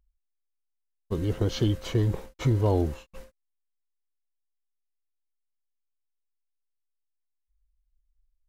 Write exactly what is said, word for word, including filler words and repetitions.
but you can see two two valves.